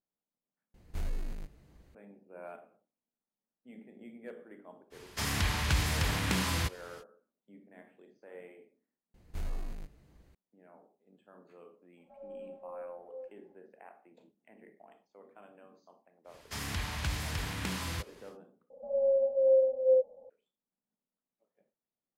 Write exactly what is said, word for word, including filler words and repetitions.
things that you can you can get pretty complicated, where you can actually say, um, you know, in terms of the P E file, is this at the entry point? So it kind of knows something about the P E, but it doesn't.